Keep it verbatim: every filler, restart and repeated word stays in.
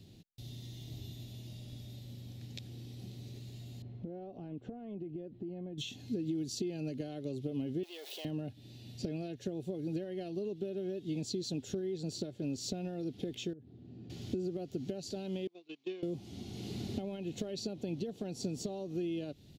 Well, I'm trying to get the image that you would see on the goggles, but my video camera is having a lot of trouble focusing. There I got a little bit of it. You can see some trees and stuff in the center of the picture. This is about the best I'm able to do. I wanted to try something different since all the uh,